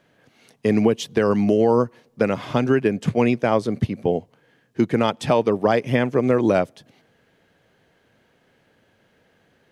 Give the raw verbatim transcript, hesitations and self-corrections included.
in which there are more than one hundred twenty thousand people who cannot tell their right hand from their left,